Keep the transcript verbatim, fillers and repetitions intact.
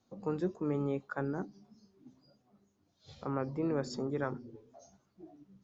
hakunze kumenyekana amadini basengeramo